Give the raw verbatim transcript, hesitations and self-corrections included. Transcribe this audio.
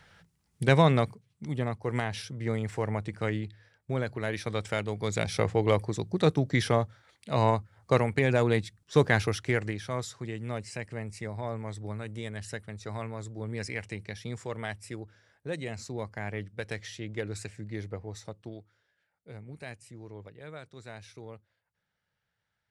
De vannak ugyanakkor más bioinformatikai, molekuláris adatfeldolgozással foglalkozó kutatók is. A, a karon például egy szokásos kérdés az, hogy egy nagy szekvencia halmazból, nagy dé en es szekvencia halmazból mi az értékes információ, legyen szó akár egy betegséggel összefüggésbe hozható mutációról vagy elváltozásról.